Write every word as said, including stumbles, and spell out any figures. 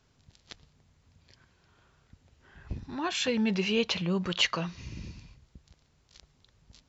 маша и медведь любочка